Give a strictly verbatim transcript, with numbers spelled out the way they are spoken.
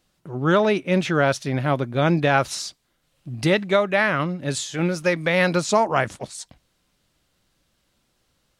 really interesting how the gun deaths did go down as soon as they banned assault rifles.